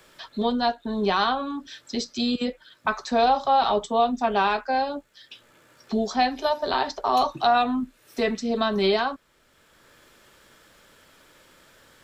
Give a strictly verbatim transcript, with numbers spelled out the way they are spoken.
Monaten, Jahren sich die Akteure, Autoren, Verlage, Buchhändler vielleicht auch ähm, dem Thema näher.